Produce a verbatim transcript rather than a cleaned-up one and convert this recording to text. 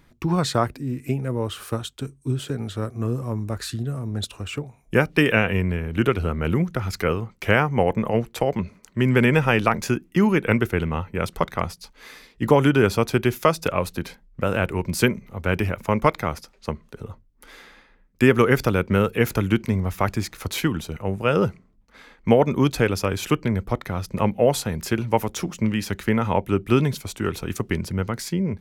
Du har sagt i en af vores første udsendelser noget om vacciner og menstruation. Ja, det er en øh, lytter, der hedder Malou, der har skrevet: Kære Morten og Torben, min veninde har i lang tid ivrigt anbefalet mig jeres podcast. I går lyttede jeg så til det første afsnit. Hvad er et åbent sind, og hvad er det her for en podcast, som det hedder? Det, jeg blev efterladt med efter lytningen, var faktisk fortvivlelse og vrede. Morten udtaler sig i slutningen af podcasten om årsagen til, hvorfor tusindvis af kvinder har oplevet blødningsforstyrrelser i forbindelse med vaccinen,